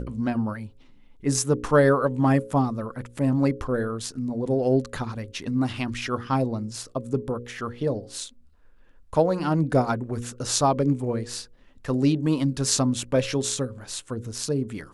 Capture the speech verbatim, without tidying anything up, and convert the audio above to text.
of memory is the prayer of my father at family prayers in the little old cottage in the Hampshire Highlands of the Berkshire Hills, calling on God with a sobbing voice to lead me into some special service for the Savior.